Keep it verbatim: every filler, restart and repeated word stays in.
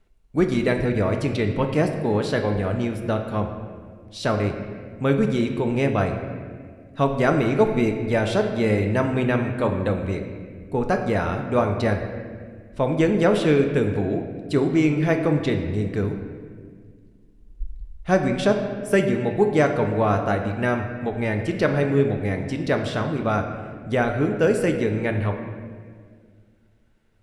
Quý vị đang theo dõi chương trình podcast của Sài Gòn Nhỏ News chấm com. Sau đây, mời quý vị cùng nghe bài Học giả Mỹ gốc Việt và sách về năm mươi năm cộng đồng Việt của tác giả Đoan Trang. Phỏng vấn giáo sư Tường Vũ, chủ biên hai công trình nghiên cứu. Hai quyển sách Xây dựng một quốc gia Cộng hòa tại Việt Nam một nghìn chín trăm hai mươi đến một nghìn chín trăm sáu mươi ba và Hướng tới xây dựng ngành học